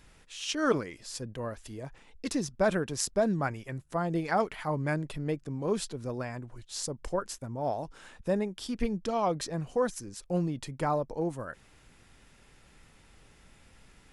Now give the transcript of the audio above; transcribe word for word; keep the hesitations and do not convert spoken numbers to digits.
"Surely," said Dorothea, "it is better to spend money in finding out how men can make the most of the land which supports them all, than in keeping dogs and horses only to gallop over it."